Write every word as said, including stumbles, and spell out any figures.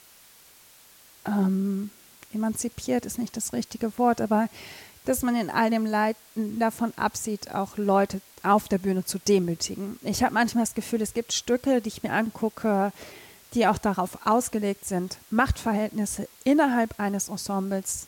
ähm, emanzipiert ist nicht das richtige Wort, aber dass man in all dem Leid davon absieht, auch Leute auf der Bühne zu demütigen. Ich habe manchmal das Gefühl, es gibt Stücke, die ich mir angucke, die auch darauf ausgelegt sind, Machtverhältnisse innerhalb eines Ensembles